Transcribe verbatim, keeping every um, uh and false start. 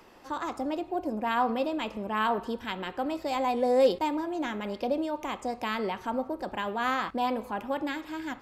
เขาอาจจะไม่ได้พูดถึงเราไม่ได้หมายถึงเราที่ผ่านมาก็ไม่เคยอะไรเลยแต่เมื่อไม่นานมานี้ก็ได้มีโอกาสเจอกันแล้วเขามาพูดกับเราว่าแม่หนูขอโทษนะถ้าหาก